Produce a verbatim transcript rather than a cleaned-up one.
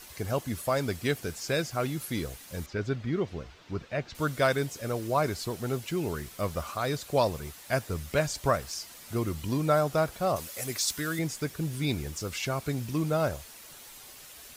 can help you find the gift that says how you feel and says it beautifully, with expert guidance and a wide assortment of jewelry of the highest quality at the best price. Go to Blue Nile dot com and experience the convenience of shopping Blue Nile.